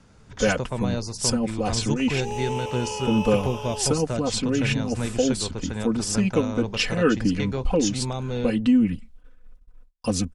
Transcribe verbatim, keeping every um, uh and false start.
Krzysztofa zastąpił Anzówku, jak wiemy, to jest typowa postać otoczenia, z najwyższego otoczenia prezydenta Roberta Kaczyńskiego, czyli mamy